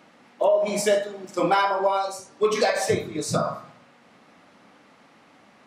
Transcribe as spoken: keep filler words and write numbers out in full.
All he said to, to Mama was, what you got to say for yourself?